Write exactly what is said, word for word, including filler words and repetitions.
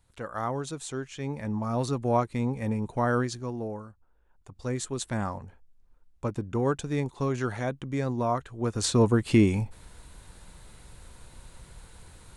After hours of searching and miles of walking and inquiries galore, the place was found, but the door to the enclosure had to be unlocked with a silver key.